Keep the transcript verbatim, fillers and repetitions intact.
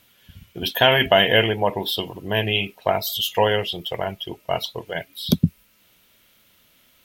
It was carried by early models of Romani-class destroyers and Taranto-class corvettes.